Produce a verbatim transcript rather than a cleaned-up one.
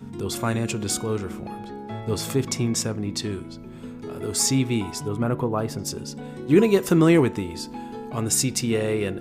those financial disclosure forms, those fifteen seventy-twos, uh, those C Vs, those medical licenses. You're going to get familiar with these on the C T A and,